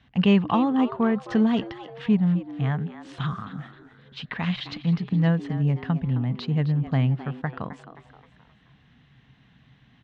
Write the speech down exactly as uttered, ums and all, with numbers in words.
and gave all thy chords to light, freedom, and song. She crashed into the notes of the accompaniment she had been playing for Freckles.